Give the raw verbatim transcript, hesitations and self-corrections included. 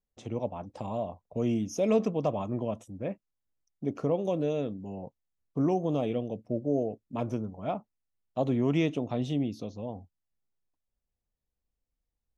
재료가 많다. 거의 샐러드보다 많은 것 같은데? 근데 그런 거는 뭐 블로그나 이런 거 보고 만드는 거야? 나도 요리에 좀 관심이 있어서.